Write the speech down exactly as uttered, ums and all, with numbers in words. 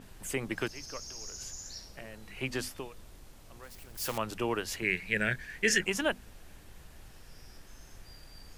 thing because he's got daughters, and he just thought, I'm rescuing someone's daughters here, you know? Is it, isn't it